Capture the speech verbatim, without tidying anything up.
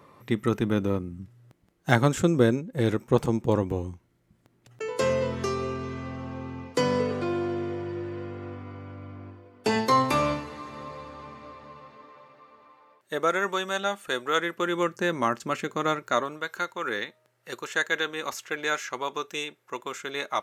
একটি প্রতিবেদন। এখন শুনবেন এর প্রথম পর্ব। এবারের বইমেলা ফেব্রুয়ারির পরিবর্তে মার্চ মাসে করার কারণ ব্যাখ্যা করে একুশে একাডেমি অস্ট্রেলিয়ার সভাপতি প্রকৌশলী